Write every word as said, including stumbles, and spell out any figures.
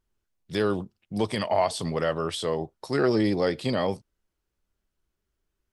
they're looking awesome, whatever. So clearly, like, you know,